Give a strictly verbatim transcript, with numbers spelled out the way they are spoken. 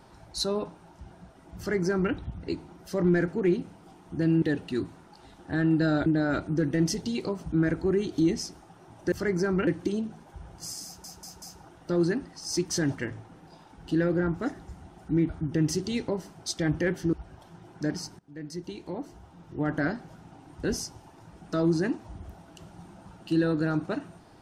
So for example, for mercury, then cube, and, uh, and uh, the density of mercury is, the, for example, thirteen thousand six hundred kilogram per meter. Density of standard fluid, that is density of water, is one thousand kilogram per